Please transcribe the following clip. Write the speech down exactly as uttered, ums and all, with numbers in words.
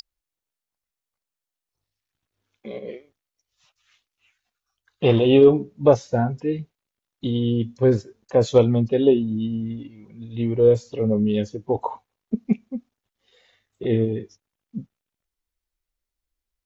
Eh, He leído bastante y pues casualmente leí un libro de astronomía hace poco. Eh,